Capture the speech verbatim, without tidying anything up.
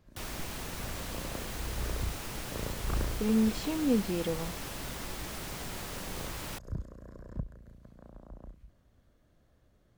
Принеси мне дерево.